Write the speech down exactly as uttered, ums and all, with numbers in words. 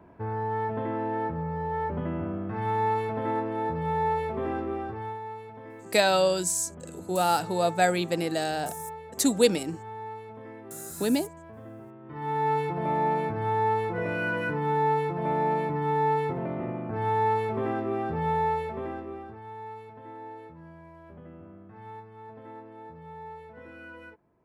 Girls who are who are very vanilla to women. Women?